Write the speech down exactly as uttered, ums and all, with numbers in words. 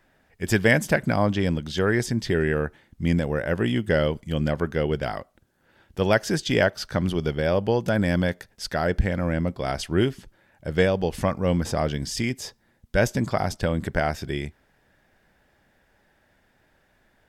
Its advanced technology and luxurious interior mean that wherever you go, you'll never go without. The Lexus G X comes with available dynamic sky panorama glass roof, available front row massaging seats, best-in-class towing capacity,